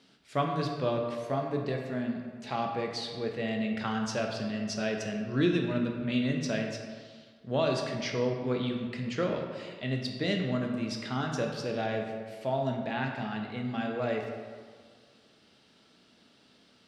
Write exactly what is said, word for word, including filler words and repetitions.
from this book, from the different topics within and concepts and insights. And really one of the main insights was control what you control. And it's been one of these concepts that I've fallen back on in my life